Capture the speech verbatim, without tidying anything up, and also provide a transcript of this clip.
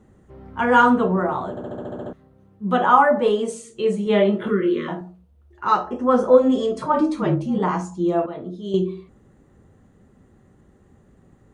around the world. But our base is here in Korea. Uh, it was only in twenty twenty, last year, when he